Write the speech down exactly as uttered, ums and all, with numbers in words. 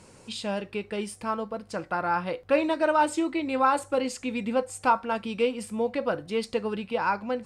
शहर के कई स्थानों पर चलता रहा है। कई नगरवासियों के निवास पर इसकी विधिवत स्थापना की गई। इस मौके पर ज्येष्ठ गौरी के आगमन